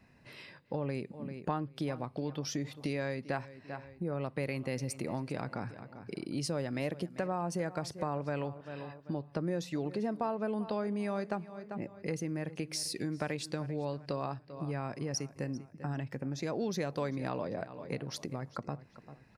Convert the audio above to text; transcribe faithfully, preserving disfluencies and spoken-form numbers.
Oli, oli pankki- ja vakuutusyhtiöitä, joilla perinteisesti onkin aika iso ja merkittävä asiakaspalvelu, mutta myös julkisen palvelun toimijoita, esimerkiksi ympäristönhuoltoa ja, ja sitten vähän ehkä tämmöisiä uusia toimialoja edusti vaikkapa